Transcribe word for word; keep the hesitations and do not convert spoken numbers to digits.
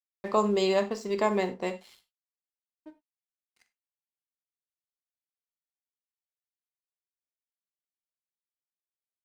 conmigo específicamente.